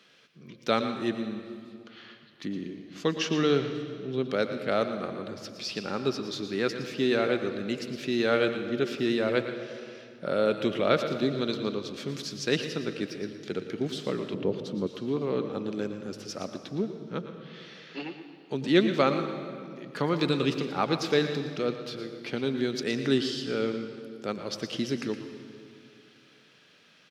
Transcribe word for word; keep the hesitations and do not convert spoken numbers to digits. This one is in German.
Dann eben die Volksschule, unsere beiden Graden, anderen heißt es ein bisschen anders, also so die ersten vier Jahre, dann die nächsten vier Jahre, dann wieder vier Jahre äh, durchläuft und irgendwann ist man dann so fünfzehn, sechzehn, da geht es entweder Berufswahl oder doch zur Matura, in anderen Ländern heißt das Abitur. Ja? Und irgendwann kommen wir dann Richtung Arbeitswelt und dort können wir uns endlich äh, dann aus der Käseglocke